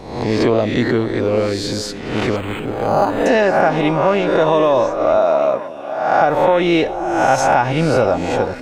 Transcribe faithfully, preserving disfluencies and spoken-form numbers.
جولم بيكو إدارة چیز میگم تحریم هایی که حالا حرفایی از تحریم زدن میشده